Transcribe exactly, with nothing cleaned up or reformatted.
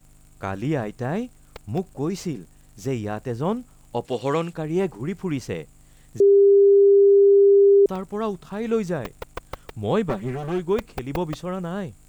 কালি আইতাই মোক কৈছিল যে ইয়াত এজন অপহৰণকাৰীয়ে ঘূৰি ফুৰিছে, তাৰ পৰা উঠাই লৈ যায়। মই বাহিৰলৈ গৈ খেলিব বিচৰা নাই।